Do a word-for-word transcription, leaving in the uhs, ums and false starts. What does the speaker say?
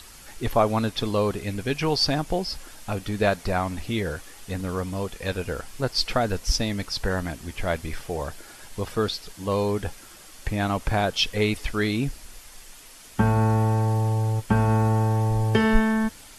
If I wanted to load individual samples, I would do that down here in the remote editor. Let's try that same experiment we tried before. We'll first load piano patch A three.